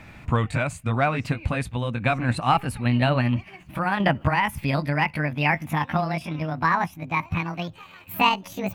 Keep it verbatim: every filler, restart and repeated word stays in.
protests. The rally took place below the governor's office window, and Feranda Brassfield, director of the Arkansas Coalition to Abolish the Death Penalty, said she was